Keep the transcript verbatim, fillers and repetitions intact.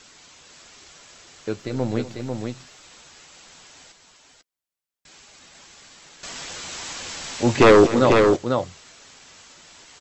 Eu temo muito, eu temo muito. O que é o... Não, o não.